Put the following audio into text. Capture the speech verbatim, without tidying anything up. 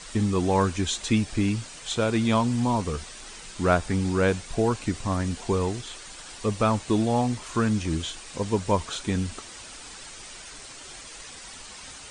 In the largest teepee sat a young mother, wrapping red porcupine quills about the long fringes of a buckskin